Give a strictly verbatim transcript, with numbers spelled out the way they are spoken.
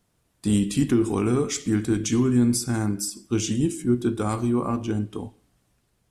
Die Titelrolle spielte Julian Sands, Regie führte Dario Argento.